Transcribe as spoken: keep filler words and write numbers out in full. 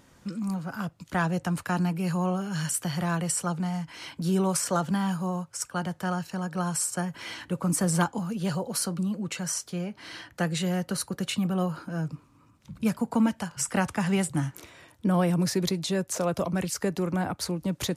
A právě tam v Carnegie Hall jste hráli slavné dílo slavného skladatele Phila Glasse, dokonce za jeho osobní účasti, takže to skutečně bylo jako kometa, zkrátka hvězdné. No, já musím říct, že celé to americké turné absolutně